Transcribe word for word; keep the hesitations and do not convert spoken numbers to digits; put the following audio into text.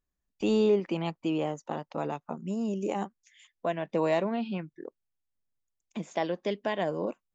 Sí, él tiene actividades para toda la familia. Bueno, te voy a dar un ejemplo. Está el Hotel Parador.